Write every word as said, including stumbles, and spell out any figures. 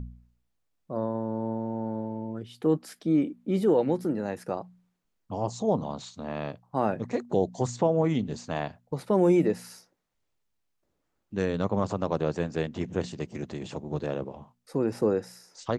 あー、一月以上は持つんじゃないですか？あ、そうなんですね。はい。結構コスパもいいんですね。コスパもいいです。で、中村さんの中では全然リフレッシュできるという食後であれば。そうです、そうです。最